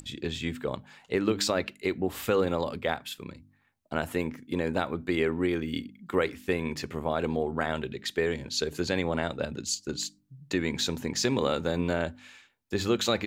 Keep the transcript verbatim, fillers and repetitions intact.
as you've gone, it looks like it will fill in a lot of gaps for me. And I think, you know, that would be a really great thing to provide a more rounded experience. So if there's anyone out there that's that's doing something similar, then uh, this looks like